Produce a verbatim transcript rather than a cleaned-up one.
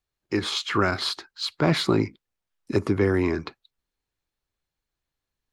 is stressed, especially at the very end.